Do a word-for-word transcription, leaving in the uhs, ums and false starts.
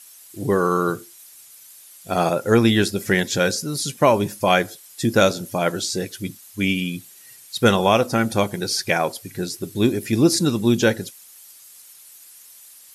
were uh, early years of the franchise. This is probably five, two thousand five or six. We we spent a lot of time talking to scouts because the Blue. If you listen to the Blue Jackets